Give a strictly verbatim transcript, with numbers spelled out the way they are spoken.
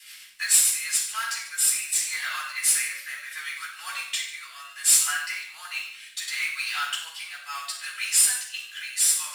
This is planting the seeds here on S A F M. A very good morning to you on this Monday morning. Today we are talking about the recent increase of